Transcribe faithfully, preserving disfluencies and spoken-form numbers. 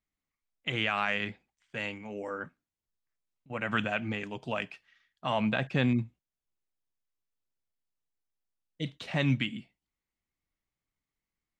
A I thing or whatever that may look like. Um, that can it can be